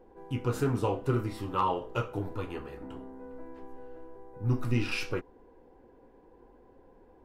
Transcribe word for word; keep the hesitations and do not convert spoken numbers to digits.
e passamos ao tradicional acompanhamento. No que diz respeito